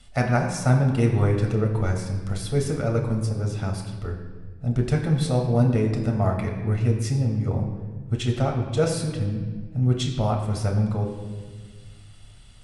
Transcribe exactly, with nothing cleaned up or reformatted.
At last Simon gave way to the request and persuasive eloquence of his housekeeper, and betook himself one day to the market, where he had seen a mule, which he thought would just suit him, and which he bought for seven gold